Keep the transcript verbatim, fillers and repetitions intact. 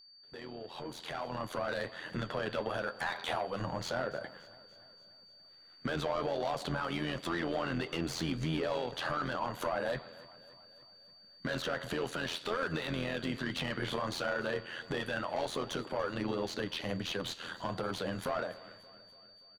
They will host Calvin on Friday and then play a doubleheader at Calvin on Saturday. Men's volleyball lost to Mount Union three to one in the N C V L tournament on Friday. Men's track and field finished third in the Indiana D three Championships on Saturday. They then also took part in the Little State Championships on Thursday and Friday.